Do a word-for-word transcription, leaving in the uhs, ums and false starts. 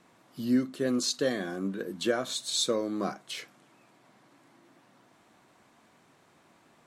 You can stand just so much.